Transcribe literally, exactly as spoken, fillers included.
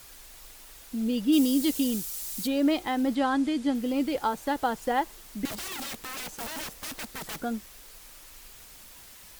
मिगी निं जकीन जे में ऐमज़ान दे जंगलें दे आस्सै पास्सै बिजली दे तारें सारे रस्ते टप्पी सकङ।